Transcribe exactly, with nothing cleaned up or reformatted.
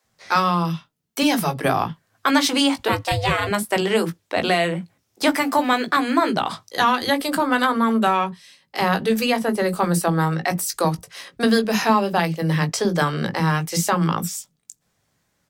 Ja, det var bra. Annars vet du att jag gärna ställer upp. Eller jag kan komma en annan dag. Ja, jag kan komma en annan dag. Du vet att det kommer som en, ett skott. Men vi behöver verkligen den här tiden eh, tillsammans.